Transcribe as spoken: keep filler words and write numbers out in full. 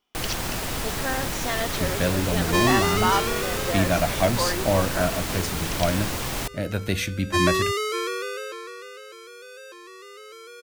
The current senators build on their own land, be that a house or a, a place with a toilet, uh, that they should be permitted